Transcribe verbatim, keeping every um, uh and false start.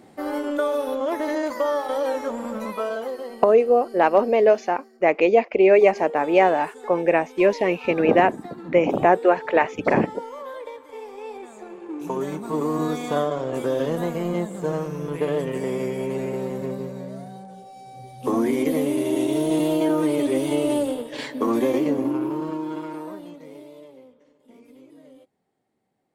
Oigo la voz melosa de aquellas criollas ataviadas con graciosa ingenuidad de estatuas clásicas.